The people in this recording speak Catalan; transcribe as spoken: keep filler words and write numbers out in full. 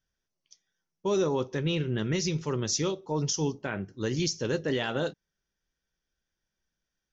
Podeu obtenir-ne més informació consultant la llista detallada